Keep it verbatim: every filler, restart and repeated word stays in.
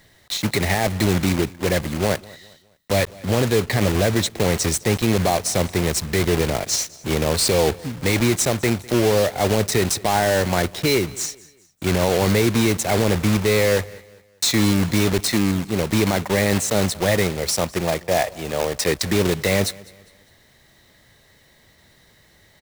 You can have do and be with whatever you want. But one of the kind of leverage points is thinking about something that's bigger than us, you know? So maybe it's something for, I want to inspire my kids, you know, or maybe it's, I want to be there to be able to, you know, be at my grandson's wedding or something like that, you know, and to, to be able to dance